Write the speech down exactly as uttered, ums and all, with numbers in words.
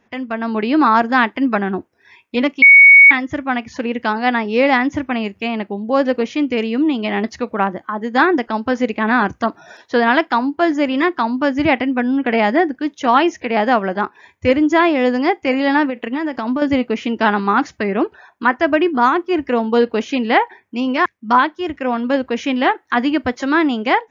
Attend பண்ண முடியும், ஆறு தான் அட்டன் பண்ணணும். எனக்கு ஆன்சர் பண்ண சொல்லியிருக்காங்க, நான் ஏழு ஆன்சர் பண்ணியிருக்கேன், எனக்கு ஒன்பது கொஸ்டின் தெரியும் நீங்கள் நினச்சிக்க கூடாது. அதுதான் அந்த கம்பல்சரிக்கான அர்த்தம். ஸோ அதனால் கம்பல்சரினா கம்பல்சரி அட்டன் பண்ணணும்னு கிடையாது, அதுக்கு சாய்ஸ் கிடையாது, அவ்வளோதான். தெரிஞ்சால் எழுதுங்க, தெரியலனா விட்டுருங்க, அந்த கம்பல்சரி கொஸ்டினுக்கான மார்க்ஸ் போயிடும். மற்றபடி பாக்கி இருக்கிற ஒன்பது கொஸ்டினில் நீங்கள் பாக்கி இருக்கிற ஒன்பது கொஸ்டினில் அதிகபட்சமாக நீங்கள்